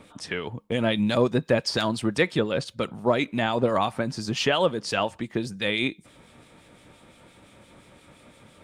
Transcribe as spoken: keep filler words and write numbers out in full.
to. And I know that that sounds ridiculous, but right now their offense is a shell of itself because they